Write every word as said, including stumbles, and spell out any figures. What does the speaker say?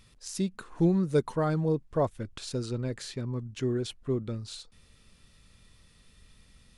Seek whom the crime will profit, says an axiom of jurisprudence.